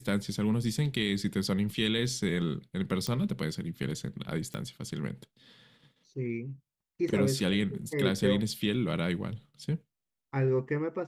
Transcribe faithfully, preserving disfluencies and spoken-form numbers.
distancias. Algunos dicen que si te son infieles el, en persona, te pueden ser infieles en, a distancia fácilmente. Sí. Y Pero sabes si alguien, que, claro, si alguien es fiel, lo hará igual, ¿sí? algo que me pasó